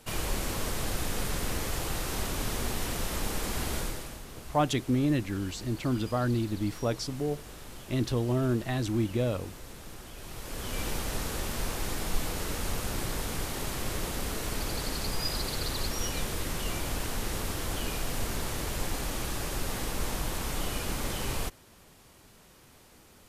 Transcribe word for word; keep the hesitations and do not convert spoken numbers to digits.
project managers in terms of our need to be flexible and to learn as we go.